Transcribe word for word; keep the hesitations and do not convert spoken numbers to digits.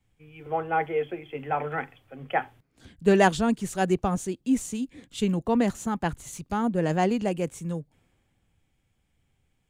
Ils vont l'encaisser, c'est de l'argent, c'est une carte. De l'argent qui sera dépensé ici, chez nos commerçants participants de la vallée de la Gatineau.